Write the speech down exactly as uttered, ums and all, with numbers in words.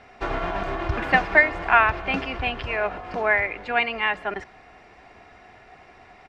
So first off, thank you, thank you for joining us on this